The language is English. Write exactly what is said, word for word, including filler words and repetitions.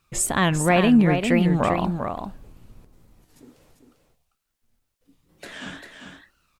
on writing your writing dream, your role. dream role.